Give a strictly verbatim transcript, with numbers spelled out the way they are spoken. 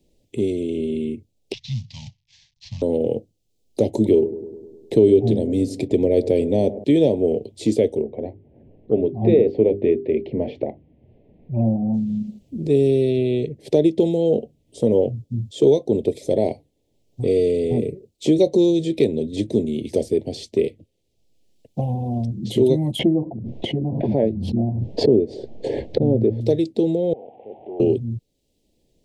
えー、きちんと、その、学業、教養っていうのは身につけてもらいたいなっていうのはもう小さい頃から思って育ててきました。で、二人とも、その、小学校の時から、えー、中学受験の塾に行かせまして、小学中学中学はい、そうです。なので、二人とも、